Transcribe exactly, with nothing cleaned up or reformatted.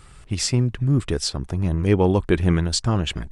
He seemed moved at something, and Mabel looked at him in astonishment.